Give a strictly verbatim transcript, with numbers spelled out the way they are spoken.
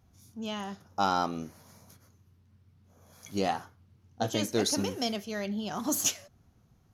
Yeah. Um. Yeah. Which I think is there's a commitment some... if you're in heels.